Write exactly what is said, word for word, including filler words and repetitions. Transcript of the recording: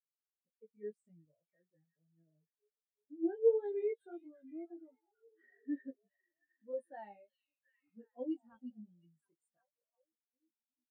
If you're single, for example, and you're like, when will I meet someone? We'll say, what always happens in the least expected.